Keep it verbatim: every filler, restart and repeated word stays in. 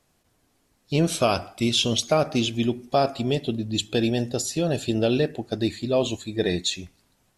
Infatti son stati sviluppati metodi di sperimentazione fin dall'epoca dei filosofi greci.